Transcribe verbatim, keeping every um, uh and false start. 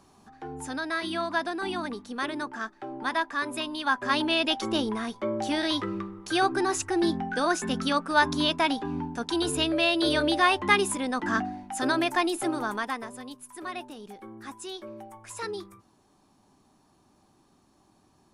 その内容がどのように決まるのかまだ完全には解明できていない。きゅうい、記憶の仕組み。どうして記憶は消えたり時に鮮明によみがえったりするのか、そのメカニズムはまだ謎に包まれている。はちい、くしゃみ。